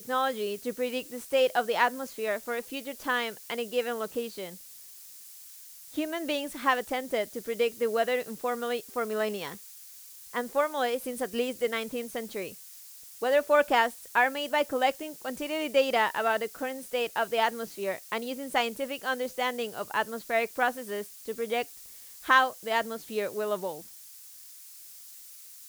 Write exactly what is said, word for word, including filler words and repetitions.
technology to predict the state of the atmosphere for a future time and a given location. Human beings have attempted to predict the weather informally for millennia, and formally since at least the nineteenth century. Weather forecasts are made by collecting quantitative data about the current state of the atmosphere and using scientific understanding of atmospheric processes to project how the atmosphere will evolve.